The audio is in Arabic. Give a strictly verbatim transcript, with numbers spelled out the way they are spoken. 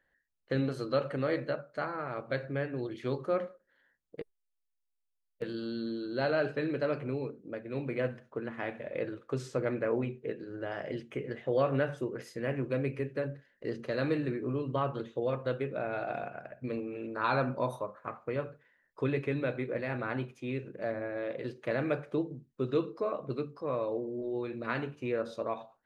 فيلم ذا دارك نايت ده بتاع باتمان والجوكر. ال- لا لا، الفيلم ده مجنون مجنون بجد في كل حاجة. القصة جامدة أوي، ال- الك- الحوار نفسه، السيناريو جامد جدا. الكلام اللي بيقولوه لبعض الحوار ده بيبقى من عالم آخر حرفيا. كل كلمة بيبقى لها معاني كتير. آه الكلام مكتوب بدقة بدقة، والمعاني كتير الصراحة.